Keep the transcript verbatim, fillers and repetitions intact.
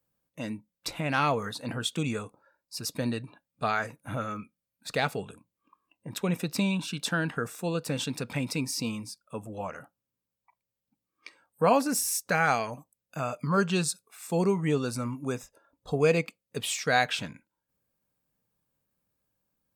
and ten hours in her studio, suspended by um, scaffolding. In twenty fifteen, she turned her full attention to painting scenes of water. Rawls's style uh, merges photorealism with poetic abstraction.